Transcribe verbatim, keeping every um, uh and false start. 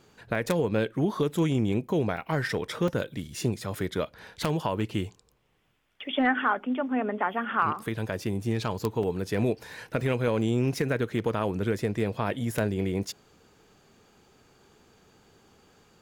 来教我们如何做一名购买二手车的理性消费者。上午好 Vicky。主持人好，听众朋友们早上好、嗯、非常感谢您今天上午做客我们的节目。那听众朋友，您现在就可以拨打我们的热线电话一三零零